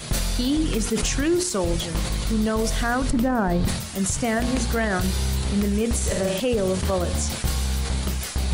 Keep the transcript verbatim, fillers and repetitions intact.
He is the true soldier who knows how to die and stand his ground in the midst of a hail of bullets.